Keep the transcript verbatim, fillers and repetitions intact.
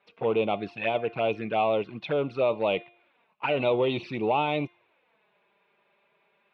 poured in, obviously, advertising dollars. In terms of, like, I don't know, where you see lines,